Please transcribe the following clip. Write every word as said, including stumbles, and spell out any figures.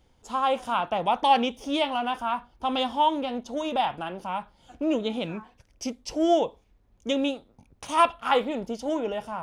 ใช่ค่ะแต่ว่าตอนนี้เที่ยงแล้วนะคะทำไมห้องยังชุ่ยแบบนั้นคะหนูยังเห็นทิชชู่ยังมีคราบไอขึ้นทิชชู่อยู่เลยค่ะ